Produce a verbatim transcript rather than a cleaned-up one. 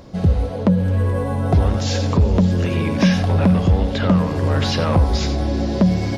Once gold leaves, we'll have the whole town to ourselves.